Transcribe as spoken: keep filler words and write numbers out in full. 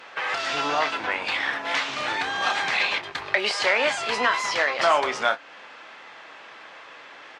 You love me. You know you love me. Are you serious? He's not serious. No, he's not.